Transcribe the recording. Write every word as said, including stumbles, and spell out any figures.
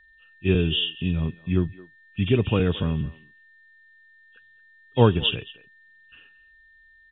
is, you know, you're you get a player from Oregon State.